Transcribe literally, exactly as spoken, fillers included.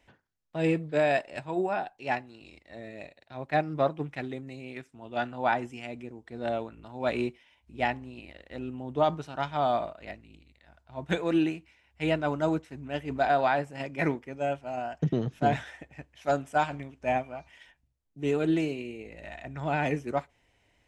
طيب آه، هو يعني آه، هو كان برضو مكلمني في موضوع ان هو عايز يهاجر وكده، وان هو ايه يعني الموضوع بصراحة يعني هو بيقول لي هي نونوت في دماغي بقى وعايز اهاجر وكده ف ف فانصحني وبتاع. ف- بيقول لي ان هو عايز يروح